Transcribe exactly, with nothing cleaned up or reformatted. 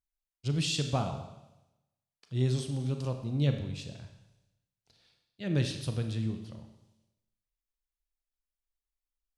żebyś się bał. Jezus mówi odwrotnie, nie bój się. Nie myśl, co będzie jutro.